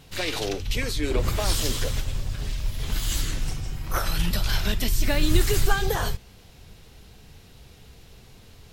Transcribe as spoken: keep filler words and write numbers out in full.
解放 きゅうじゅうろくパーセント。 今度は私が射抜く番だ。